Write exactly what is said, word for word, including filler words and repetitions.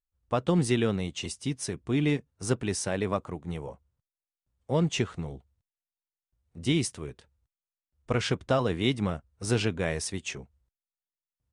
Потом зеленые частицы пыли заплясали вокруг него. Он чихнул. «Действует», — прошептала ведьма, зажигая свечу.